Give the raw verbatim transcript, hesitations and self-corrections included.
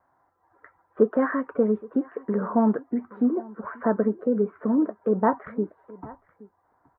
Ces caractéristiques le rendent utile pour fabriquer des sondes et batteries.